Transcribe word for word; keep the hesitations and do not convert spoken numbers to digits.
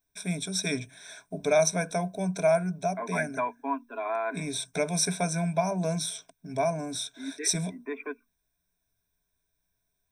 Frente, ou seja, o braço vai estar ao contrário da Ela vai estar perna. ao contrário. Isso, para você fazer um balanço, um balanço. E, de, Se vo... e deixa eu